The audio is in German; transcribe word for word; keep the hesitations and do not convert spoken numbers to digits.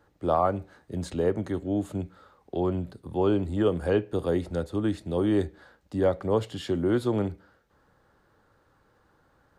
Plan ins Leben gerufen und wollen hier im Health-Bereich natürlich neue diagnostische Lösungen